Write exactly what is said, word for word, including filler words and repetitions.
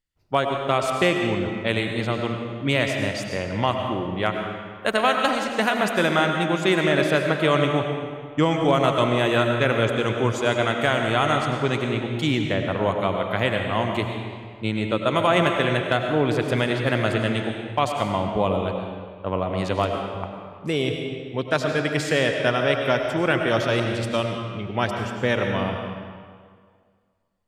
vaikuttaa spegun, eli niin sanotun miesnesteen makuun. Ja tätä vaan lähdin sitten hämmästelemään niin kuin siinä mielessä, että mäkin olen niin kuin jonkun anatomia- ja terveystiedon kurssin aikana käynyt, ja anansa on kuitenkin niin kuin kiinteitä ruokaa, vaikka hedelmä onkin. Niin, niin tota, mä vaan ihmettelin, että luulisin, että se menisi enemmän sinne niin kuin paskanmaun puolelle tavallaan, mihin se vaikuttaa. Niin, mutta tässä on tietenkin se, että mä veikkaan, että suurempi osa ihmisistä on niin kuin maistanut spermaa